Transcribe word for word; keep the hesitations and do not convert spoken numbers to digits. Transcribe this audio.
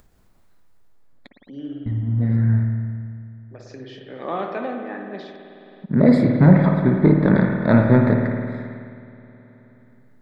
مم. بس مش اه تمام يعني ماشي. ماشي، ملحق في البيت، تمام، أنا فهمتك.